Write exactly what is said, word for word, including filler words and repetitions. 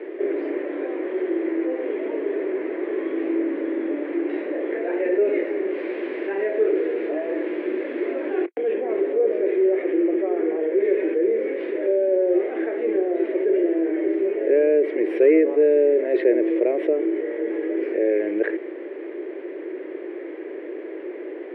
اسمي السيد، نعيش هنا في فرنسا.